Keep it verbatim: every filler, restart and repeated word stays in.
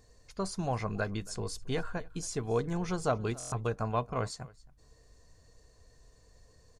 что сможем добиться успеха и сегодня уже забыть об этом вопросе.